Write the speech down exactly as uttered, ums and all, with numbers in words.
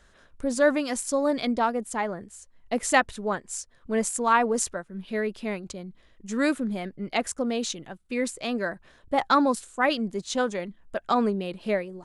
preserving a sullen and dogged silence, except once, when a sly whisper from Harry Carrington drew from him an exclamation of fierce anger that almost frightened the children, but only made Harry laugh.